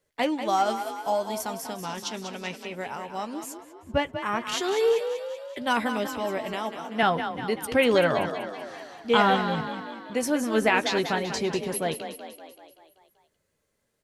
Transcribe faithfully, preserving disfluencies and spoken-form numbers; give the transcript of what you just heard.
I love all these songs so much and one of my favorite albums, but actually not her most well-written album. No, it's pretty literal. Yeah. Um, this was was actually funny too because like